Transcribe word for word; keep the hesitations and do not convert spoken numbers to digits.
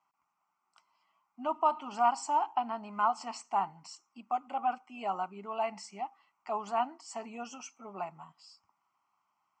No pot usar-se en animals gestants i pot revertir a la virulència causant seriosos problemes.